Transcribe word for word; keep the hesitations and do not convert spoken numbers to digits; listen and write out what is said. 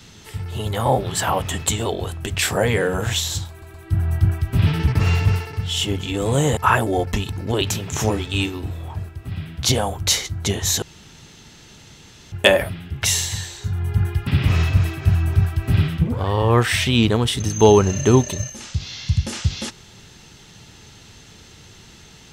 He knows how to deal with betrayers. Should you live, I will be waiting for you. Don't disappoint. X. Oh shit, I'm gonna shoot this boy in the duking.